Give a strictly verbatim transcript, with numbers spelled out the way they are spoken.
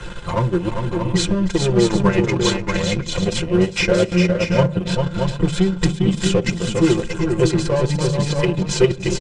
Hungry, hungry, he smelled a little strange and amidst a great shadow and mountains, proceeded to eat such a fruit as he thought he was in safety.